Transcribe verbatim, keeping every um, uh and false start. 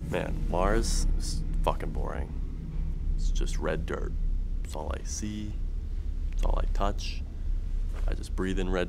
Man, Mars is fucking boring. It's just red dirt. It's all I see. It's all I touch. I just breathe in red